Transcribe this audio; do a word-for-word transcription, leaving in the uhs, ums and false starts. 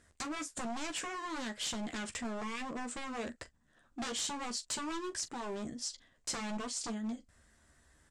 It was the natural reaction after long overwork, but she was too inexperienced to understand it.